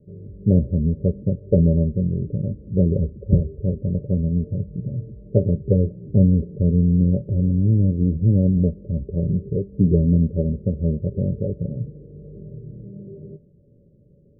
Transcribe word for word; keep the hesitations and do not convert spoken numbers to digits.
من همیشه سامانم زندگی کنم، ولی از ترس کردن کار نمی‌ترسیدم. فقط داشت عمیق‌ترین ناامنی روحیم محکم‌تر می‌شد. دیگر نمی‌توانستم حقیقت را انکار کنم.